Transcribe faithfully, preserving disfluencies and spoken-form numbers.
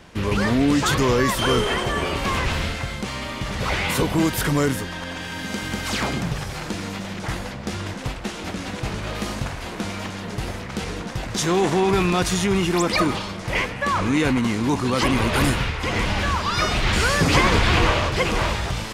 もう一度アイスバーグ、そこを捕まえるぞ。情報が街中に広がってる。むやみに動くわけにはいかねえ。